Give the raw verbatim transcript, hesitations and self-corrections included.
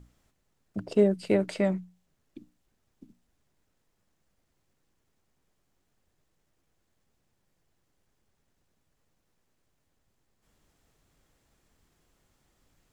Okay, okay, okay.